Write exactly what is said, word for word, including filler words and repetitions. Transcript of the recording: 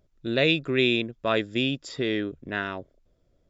Lay green by V two now.